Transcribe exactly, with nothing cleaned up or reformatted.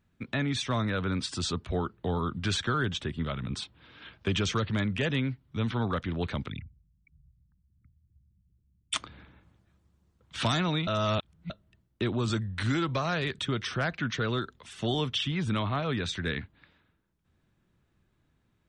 any strong evidence to support or discourage taking vitamins. They just recommend getting them from a reputable company. Finally, uh, it was a goodbye to a tractor trailer full of cheese in Ohio yesterday.